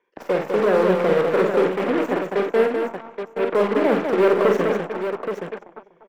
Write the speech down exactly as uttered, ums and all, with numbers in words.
Se hacía la única de ofrecer los accesos y podía estudiar cosas, estudiar cosas.